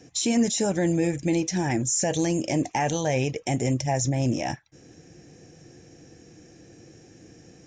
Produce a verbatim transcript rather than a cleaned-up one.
She and the children moved many times, settling in Adelaide and in Tasmania.